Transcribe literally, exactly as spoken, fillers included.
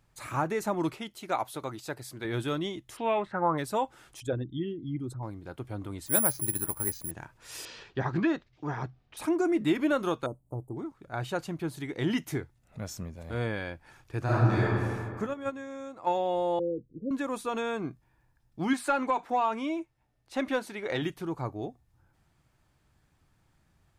사 대 삼으로 케이티가 앞서가기 시작했습니다. 여전히 투아웃 상황에서 주자는 일, 이 루 상황입니다. 또 변동이 있으면 말씀드리도록 하겠습니다. 야, 근데 와, 상금이 네 배나 늘었다고요? 아시아 챔피언스리그 엘리트. 맞습니다. 예. 네, 대단하네요. 그러면은 어, 현재로서는 울산과 포항이 챔피언스리그 엘리트로 가고